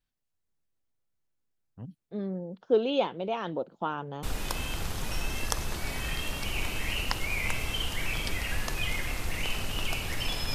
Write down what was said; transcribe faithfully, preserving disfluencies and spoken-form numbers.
อืมคือลี่อ่ะไม่ได้อ่านบทความนะ